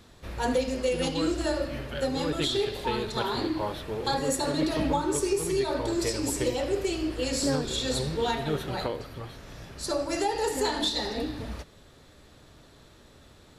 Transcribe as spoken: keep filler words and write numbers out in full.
And they, they renew the, the membership on time. Have they submitted one C C or two C C? Everything is no. just black and white. So with that assumption,